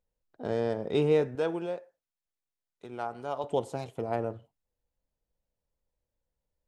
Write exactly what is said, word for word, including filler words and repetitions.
آآ إيه هي الدولة اللي عندها أطول ساحل في العالم؟